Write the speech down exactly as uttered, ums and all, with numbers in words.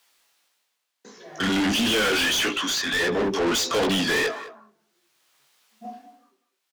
Le village est surtout célèbre pour le sport d'hiver.